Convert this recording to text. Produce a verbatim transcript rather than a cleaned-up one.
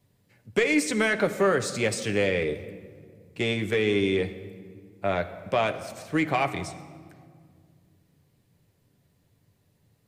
Based America First yesterday gave a, uh, bought three coffees.